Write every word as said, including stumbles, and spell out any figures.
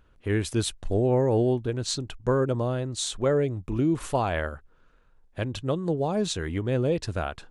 Here's this poor old innocent bird o' mine swearing blue fire, and none the wiser, you may lay to that,